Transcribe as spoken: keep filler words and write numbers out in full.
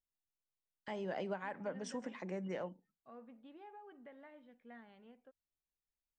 ايوه ايوه، عار... ب- الكلام ده بشوف حاجات الحاجات دي او. اه بتجيبيها بقى وتدلعي شكلها، يعني هي